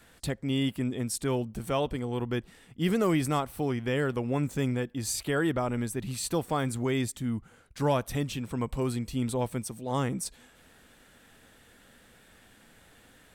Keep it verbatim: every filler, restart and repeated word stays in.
technique and, and still developing a little bit. Even though he's not fully there, the one thing that is scary about him is that he still finds ways to draw attention from opposing teams' offensive lines.